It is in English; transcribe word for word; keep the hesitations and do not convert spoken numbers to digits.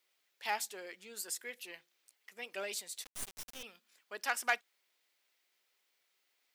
pastor used the scripture, I think Galatians two sixteen, where it talks about